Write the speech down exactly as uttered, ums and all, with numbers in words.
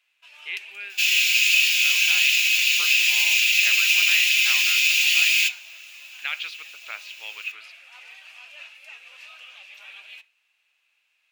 It was so nice. First of all, everyone I encountered was nice. Not just with the festival, which was